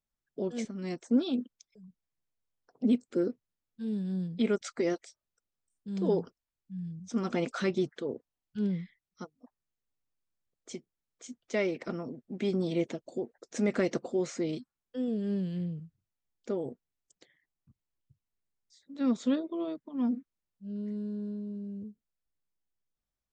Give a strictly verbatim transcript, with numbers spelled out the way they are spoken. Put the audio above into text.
大うん。きさのやつに、うん。リップ、うんうん。色つくやつと、うん。うん。その中に鍵と、うん。あの、ち、ちっちゃい、あの、瓶に入れた、こう、詰め替えた香水うんうんと、でもそれぐらいかな。うん。うーん。